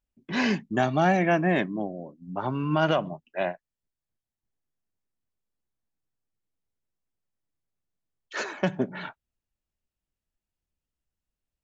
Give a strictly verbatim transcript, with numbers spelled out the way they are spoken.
名前がね、もうまんまだもんね。